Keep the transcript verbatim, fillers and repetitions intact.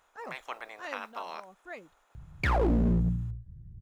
ไม่คนเป็นนินทาต่อ